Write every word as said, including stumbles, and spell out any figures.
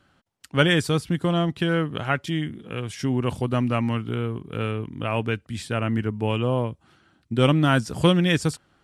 ولی احساس میکنم که هرچی شعور خودم در مورد روابط بیشترم میره بالا، دارم نز... خودم اینه احساس